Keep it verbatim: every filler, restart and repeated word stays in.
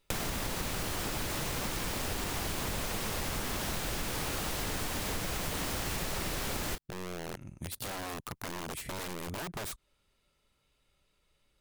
Сделаю какой-нибудь финальный выпуск